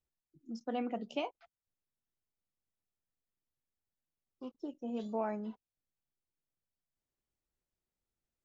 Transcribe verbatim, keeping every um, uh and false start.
Mas polêmica do quê? O que que é Reborn?